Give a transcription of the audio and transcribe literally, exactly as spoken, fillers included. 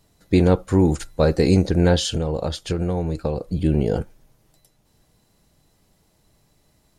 been approved by the International Astronomical Union.